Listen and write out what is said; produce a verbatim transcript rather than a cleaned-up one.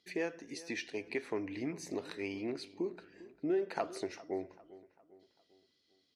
Fährt ist die Strecke von Linz nach Regensburg nur ein Katzensprung.